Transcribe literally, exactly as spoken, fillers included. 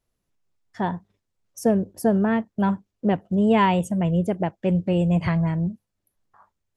ค่ะส่วนส่วนมากเนาะแบบนิยายสมัยนี้จะแบบเป็นไปในทางนั้น